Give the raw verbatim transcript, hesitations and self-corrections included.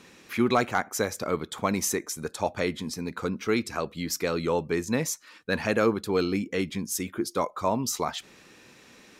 If you would like access to over twenty-six of the top agents in the country to help you scale your business, then head over to elite agent secrets dot com slash